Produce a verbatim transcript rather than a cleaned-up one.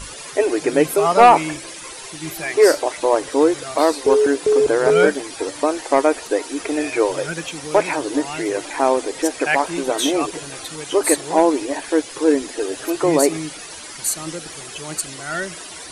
And we can make some profit. Here at Washable Toys, our workers put their effort into the fun products that you can enjoy. Watch how the mystery of how the Jester boxes are made. Look at all the effort put into the Twinkle Light.